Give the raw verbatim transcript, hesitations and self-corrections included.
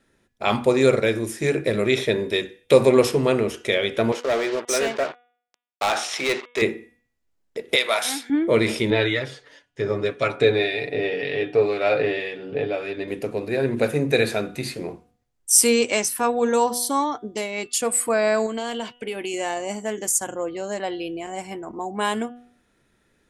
Han podido reducir el origen de todos los humanos que habitamos el mismo Sí. planeta a siete Evas Ujú. originarias de donde parten eh, eh, todo el, A- el- el A D N mitocondrial. Y me parece interesantísimo. Sí, es fabuloso. De hecho, fue una de las prioridades del desarrollo de la línea de genoma humano.